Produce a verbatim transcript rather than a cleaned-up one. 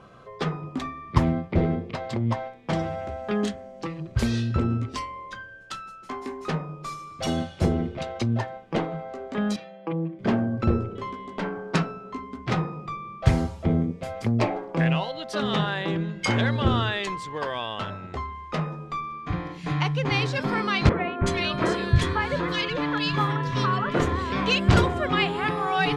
And all the time, their minds were on echinacea for my brain, brain too, vitamin B for colic, ginkgo for my hemorrhoids.